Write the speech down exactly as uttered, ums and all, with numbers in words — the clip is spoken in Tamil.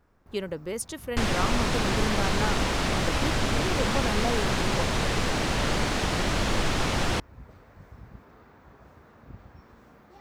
என்னோட பெஸ்ட் ஃப்ரெண்ட் ராம் மட்டும் வந்திருந்தான்னா அந்த ட்ரிப் ரொம்ப நல்லா இருந்திருக்கும்.